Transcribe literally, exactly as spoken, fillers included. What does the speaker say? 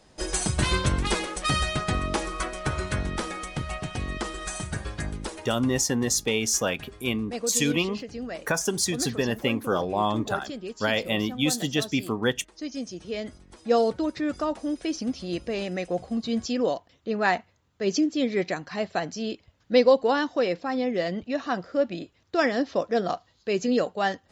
Done this in this space, like in suiting, custom suits have been a thing for a long time, right? And it used to just be for rich. 最近几天有多支高空飞行体被美国空军击落。另外，北京近日展开反击，美国国安会发言人约翰科比断然否认了北京有关